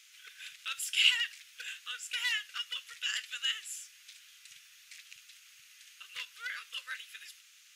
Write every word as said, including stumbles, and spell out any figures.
I'm scared. I'm scared. I'm not prepared for this. I'm not, I'm not ready for this